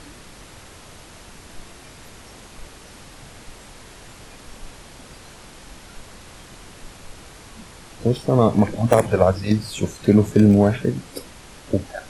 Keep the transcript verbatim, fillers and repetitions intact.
بص، انا محمود عبد العزيز شفت له فيلم واحد